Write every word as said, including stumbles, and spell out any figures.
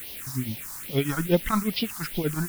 Il y, y a plein d'autres choses que je pourrais donner.